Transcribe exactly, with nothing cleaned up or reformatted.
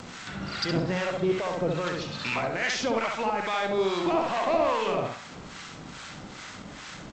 Hirap na hirap dito, converge. Malesio with a flyby move. Oh, oh.